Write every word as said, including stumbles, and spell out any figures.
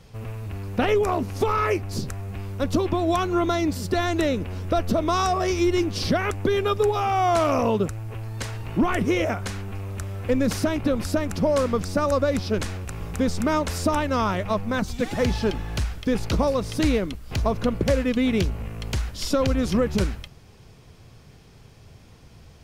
They will fight until but one remains standing, the tamale-eating champion of the world. Right here, in this sanctum sanctorum of salivation, this Mount Sinai of mastication, this Colosseum of competitive eating. So it is written.